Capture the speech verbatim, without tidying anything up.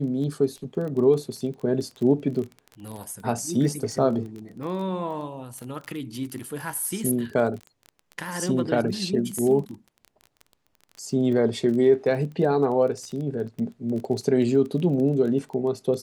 em mim, foi super grosso, assim, com ela, estúpido, Nossa, velho, nunca tem racista, que ser sabe? bullying, né? Nossa, não acredito, ele foi Sim, racista. cara. Caramba, Sim, cara, chegou. dois mil e vinte e cinco. Sim, velho, cheguei até a arrepiar na hora, assim, velho. m- Constrangiu todo mundo ali, ficou uma situação